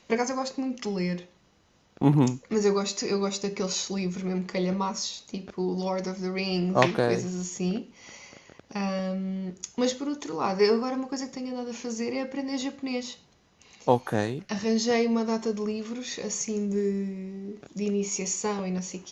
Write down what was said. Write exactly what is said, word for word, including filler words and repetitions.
Por acaso eu gosto muito de ler, Uhum. mas eu gosto, eu gosto daqueles livros mesmo calhamaços, tipo Lord of the Rings e Ok. coisas assim. Ahm, mas por outro lado, eu agora uma coisa que tenho andado a fazer é aprender japonês. Ok. Arranjei uma data de livros assim de, de iniciação e não sei o